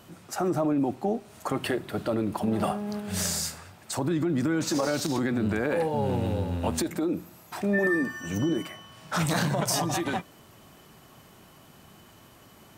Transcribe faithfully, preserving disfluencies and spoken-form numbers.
산삼을 먹고 그렇게 됐다는 겁니다. 음. 저도 이걸 믿어야 할지 말아야 할지 모르겠는데 음. 어쨌든 풍문은 유군에게 진실은